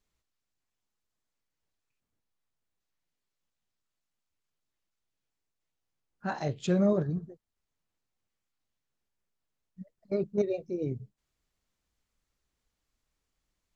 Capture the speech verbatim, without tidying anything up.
हाँ एक्चुअल में वो रिंग एक ही रिंग थी।